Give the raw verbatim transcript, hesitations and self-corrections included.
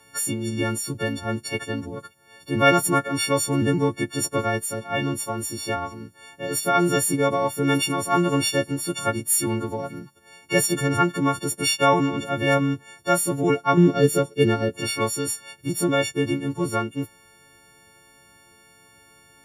Maximilian Studentheim Tecklenburg. Den Weihnachtsmarkt am Schloss Hohenlimburg gibt es bereits seit einundzwanzig Jahren. Er ist für Ansässige, aber auch für Menschen aus anderen Städten zur Tradition geworden. Gäste können Handgemachtes bestaunen und erwerben, das sowohl am als auch innerhalb des Schlosses, wie zum Beispiel den imposanten